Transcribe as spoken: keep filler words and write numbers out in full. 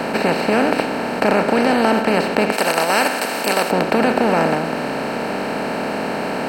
associacions que recullen l'ampli espectre de l'art i la cultura cubana.